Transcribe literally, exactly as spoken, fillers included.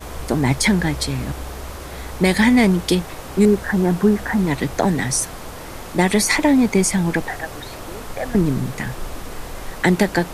또 마찬가지예요. 내가 하나님께 유익하냐 무익하냐를 떠나서 나를 사랑의 대상으로 바라보시기 때문입니다. 안타깝게